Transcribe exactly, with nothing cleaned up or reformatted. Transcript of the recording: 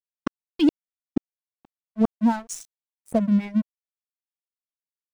House, said the man.